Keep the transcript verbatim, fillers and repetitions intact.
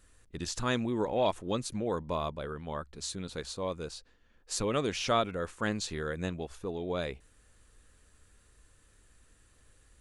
"It is time we were off once more, Bob," I remarked as soon as I saw this. "So another shot at our friends here, and then we'll fill away."